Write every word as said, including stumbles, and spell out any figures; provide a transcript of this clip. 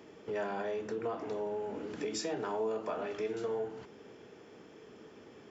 Yeah, I do not know. They say an hour, but I didn't know.